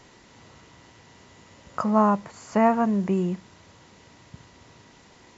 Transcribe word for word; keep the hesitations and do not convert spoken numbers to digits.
клаб севен би